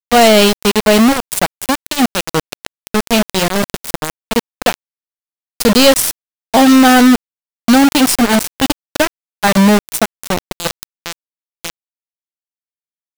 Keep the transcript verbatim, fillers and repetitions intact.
为这位穆萨发现这个昨天vi har flyttat. Så det om man någonting som är flyttat är motsatsen